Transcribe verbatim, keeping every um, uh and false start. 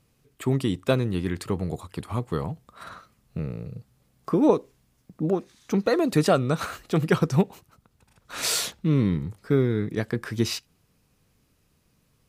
좋은 게 있다는 얘기를 들어본 것 같기도 하고요. 음, 그거 뭐 좀 빼면 되지 않나? 좀 껴도? 음, 그 약간 그게 시,